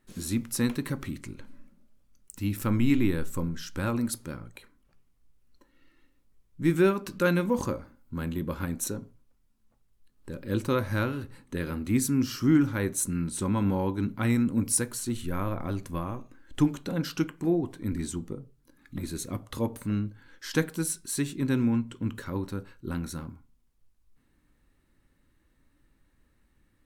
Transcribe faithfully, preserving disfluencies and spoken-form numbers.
Siebzehnte Kapitel. Die Familie vom Sperlingsberg. Wie wird deine Woche, mein lieber Heinze? Der ältere Herr, der an diesem schwülheizen Sommermorgen einundsechzig Jahre alt war, tunkte ein Stück Brot in die Suppe, ließ es abtropfen, steckte es sich in den Mund und kaute langsam.